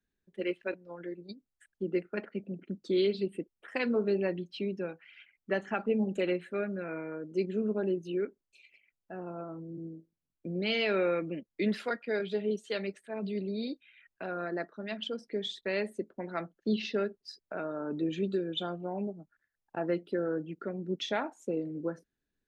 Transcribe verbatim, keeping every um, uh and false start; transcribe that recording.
Mon téléphone dans le lit, ce qui est des fois très compliqué. J'ai cette très mauvaise habitude euh, d'attraper mon téléphone euh, dès que j'ouvre les yeux. Euh, mais euh, bon, une fois que j'ai réussi à m'extraire du lit, euh, la première chose que je fais, c'est prendre un petit shot euh, de jus de gingembre avec euh, du kombucha. C'est une boisson